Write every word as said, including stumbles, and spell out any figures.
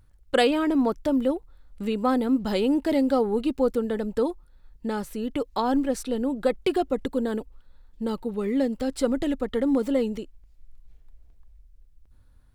ప్రయాణం మొత్తంలో విమానం భయంకరంగా ఊగిపోతుండడంతో నా సీటు ఆర్మ్రెస్ట్లను గట్టిగా పట్టుకున్నాను, నాకు వళ్ళంతా చెమటలు పట్టడం మొదలైంది.